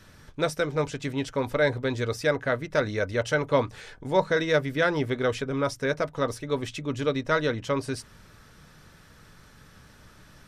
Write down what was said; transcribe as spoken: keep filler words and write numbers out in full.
Następną przeciwniczką Fręch będzie Rosjanka Vitalija Djaczenko. Włoch Elia Viviani wygrał siedemnasty etap kolarskiego wyścigu Giro d'Italia liczący